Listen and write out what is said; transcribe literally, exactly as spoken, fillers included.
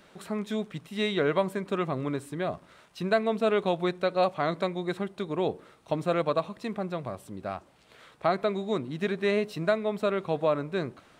상주 비티제이 열방센터를 방문했으며 진단검사를 거부했다가 방역당국의 설득으로 검사를 받아 확진 판정받았습니다. 방역당국은 이들에 대해 진단검사를 거부하는 등